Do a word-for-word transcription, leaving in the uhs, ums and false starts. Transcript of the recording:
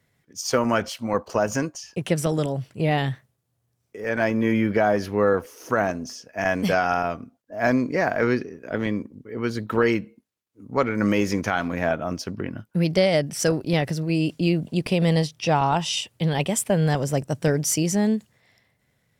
so much more pleasant. It gives a little, yeah. And I knew you guys were friends, and um, and yeah, it was. I mean, it was a great. What an amazing time we had on Sabrina. We did. So yeah, because we you you came in as Josh, and I guess then that was like the third season.